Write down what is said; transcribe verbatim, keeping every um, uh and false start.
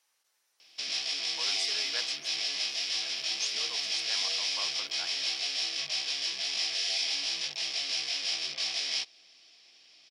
Poden ser de diversos tipus, en funció del sistema al qual pertanyen.